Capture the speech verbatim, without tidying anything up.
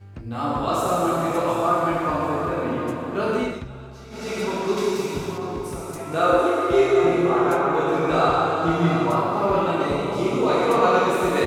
ನಾವು ವಾಸ ಮಾಡ್ತಿರೋ ಅಪಾರ್ಟ್ಮೆಂಟ್ ಕಾಂಪೌಂಡ್ ಅಲ್ಲಿ ಪ್ರತಿ ಚಿಕ್ಕ ಚಿಕ್ಕ ಮಕ್ಕಳು ಉತ್ಸಾಹದಿಂದ ಆಟ ಆಡೋದ್ರಿಂದ ಇಲ್ಲಿ ವಾತಾವರಣನೇ ಜೀವವಾಗಿರೋ ಹಾಗಾಗಿಸ್ತಿದೆ.